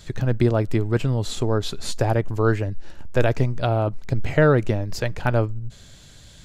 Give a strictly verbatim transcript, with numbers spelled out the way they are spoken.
to kind of be like the original source static version that I can uh, compare against and kind of